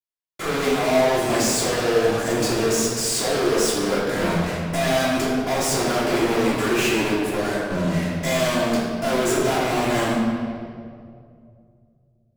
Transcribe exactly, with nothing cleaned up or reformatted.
putting all of my soul into this soulless work, and also not getting really appreciated for it. And I was at that moment